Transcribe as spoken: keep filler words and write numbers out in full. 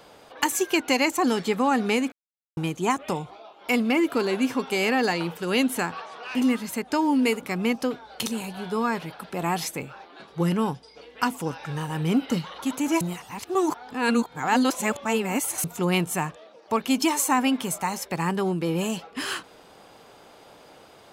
Así que Teresa lo llevó al médico de inmediato. El médico le dijo que era la influenza y le recetó un medicamento que le ayudó a recuperarse. Bueno, afortunadamente, que Teresa no a los esa influenza, porque ya saben que está esperando un bebé.